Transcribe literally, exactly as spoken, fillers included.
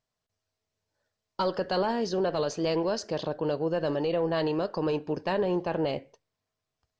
El català és una de les llengües que és reconeguda de manera unànime com a important a Internet.